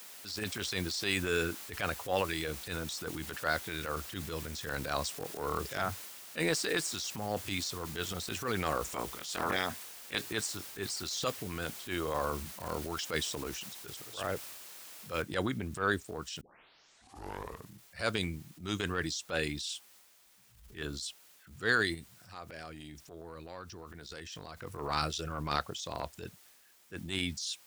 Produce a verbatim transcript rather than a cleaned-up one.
It's interesting to see the, the kind of quality of tenants that we've attracted at our two buildings here in Dallas-Fort Worth. Yeah. And it's, it's a small piece of our business. It's really not our focus. Our, yeah. It, it's, it's a supplement to our, our workspace solutions business. Right. But yeah, we've been very fortunate. Uh, having move-in ready space is very high value for a large organization like a Verizon or a Microsoft that, that needs